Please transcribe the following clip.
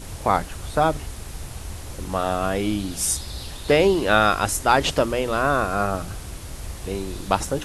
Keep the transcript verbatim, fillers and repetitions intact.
aquático, sabe? Mas tem a, a cidade também lá, a, tem bastante